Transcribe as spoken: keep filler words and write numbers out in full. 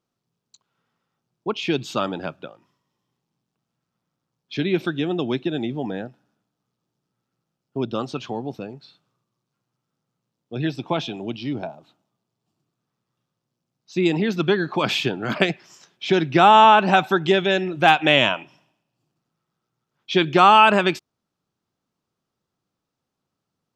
What should Simon have done? Should he have forgiven the wicked and evil man who had done such horrible things? Well, here's the question. Would you have? See, and here's the bigger question, right? Should God have forgiven that man? Should God have accepted